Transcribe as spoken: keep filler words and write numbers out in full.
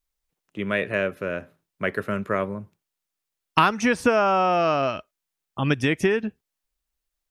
You might have a microphone problem. I'm just uh I'm addicted